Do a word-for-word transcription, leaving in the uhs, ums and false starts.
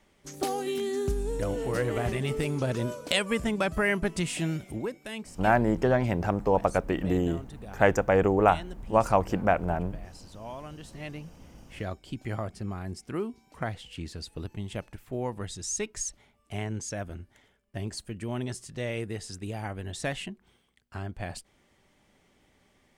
Don't worry about anything but in everything by prayer and petition with thanks หน้านี้ก็ยังเห็นทำตัวปกติดีใครจะไปรู้ล่ะว่าเขาคิดแบบนั้น Shall keep your hearts and minds through Christ Jesus. Philippians chapter four verses six and seven. Thanks for joining us today. This is the Hour of Intercession. I'm Pastor